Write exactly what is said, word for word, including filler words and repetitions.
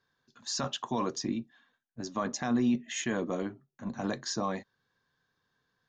of such quality as Vitaly Scherbo and Alexei.